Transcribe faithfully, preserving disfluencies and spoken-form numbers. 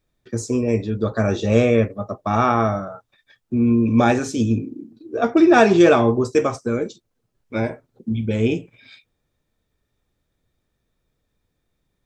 assim, né, de, do acarajé, do vatapá, hum, mas, assim, a culinária em geral, eu gostei bastante, né, comi bem.